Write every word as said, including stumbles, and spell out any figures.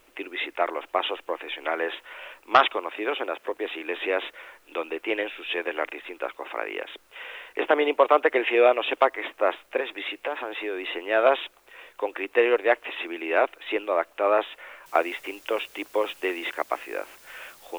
visitar los pasos procesionales más conocidos en las propias iglesias donde tienen su sede las distintas cofradías. Es también importante que el ciudadano sepa que estas tres visitas han sido diseñadas con criterios de accesibilidad, siendo adaptadas a distintos tipos de discapacidad.